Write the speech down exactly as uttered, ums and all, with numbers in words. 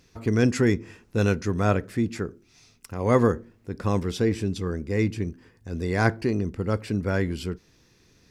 documentary than a dramatic feature. However, the conversations are engaging and the acting and production values are